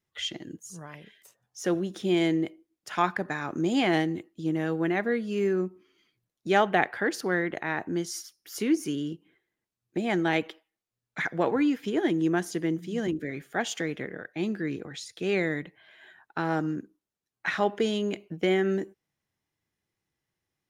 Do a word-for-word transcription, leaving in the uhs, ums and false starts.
actions. Right. So we can talk about, man, you know, whenever you yelled that curse word at Miss Susie, man, like, h- what were you feeling? You must have been Mhm. feeling very frustrated or angry or scared. Um, helping them